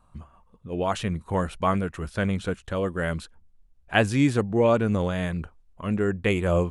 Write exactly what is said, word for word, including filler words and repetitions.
The Washington correspondents were sending such telegrams. Aziz abroad in the land, under date of,